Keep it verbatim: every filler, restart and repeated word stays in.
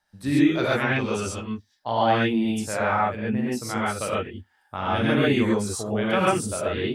do evangelism, I need to have an immense amount of study. Um, and many of you on this call have done some study,